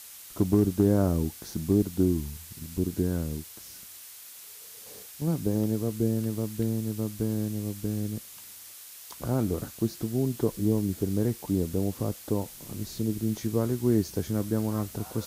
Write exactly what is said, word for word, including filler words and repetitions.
Scoburdeaux, burdu, burdeaux. Va bene, va bene, va bene, va bene, va bene. Allora, a questo punto io mi fermerei qui. Abbiamo fatto la missione principale questa, ce ne abbiamo un'altra qua